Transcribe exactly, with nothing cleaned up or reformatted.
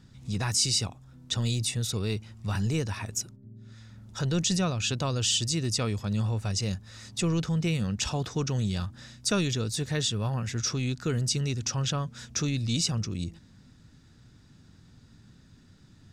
以大欺小，成为一群所谓顽劣的孩子。很多支教老师到了实际的教育环境后发现，就如同电影《超脱》中一样，教育者最开始往往是出于个人经历的创伤，出于理想主义，